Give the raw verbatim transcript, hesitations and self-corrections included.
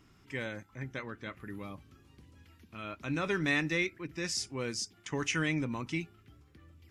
uh, I think that worked out pretty well. Uh, another mandate with this was torturing the monkey.